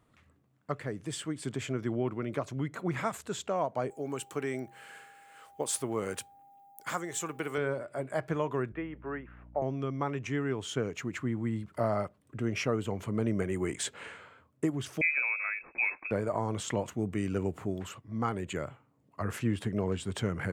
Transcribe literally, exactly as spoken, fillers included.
Okay, this week's edition of the award-winning Gutter. We we have to start by almost putting, what's the word? Having a sort of bit of a, an epilogue or a debrief on the managerial search, which we we uh, doing shows on for many many weeks. It was for today that Arne Slot will be Liverpool's manager. I refuse to acknowledge the term head